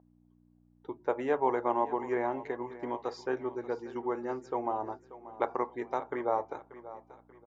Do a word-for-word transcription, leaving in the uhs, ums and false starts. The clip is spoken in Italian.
Tuttavia volevano abolire anche l'ultimo tassello della disuguaglianza umana: la proprietà privata.